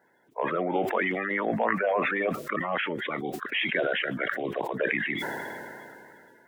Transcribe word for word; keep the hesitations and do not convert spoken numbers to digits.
az Európai Unióban, de azért más országok sikeresebbek voltak a deficit